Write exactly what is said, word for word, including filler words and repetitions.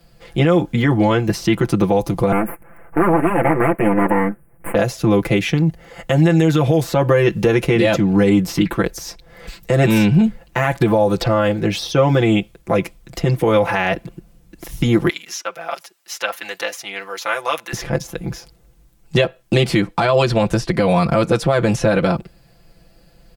You know, year one, The Secrets of the Vault of Glass. Oh my god, I'm happy on that one. Best location. And then there's a whole subreddit dedicated yep. to raid secrets. And it's mm-hmm. active all the time. There's so many, like, tinfoil hat theories about stuff in the Destiny universe. And I love these kinds of things. Yep, me too. I always want this to go on. I, that's why I've been sad about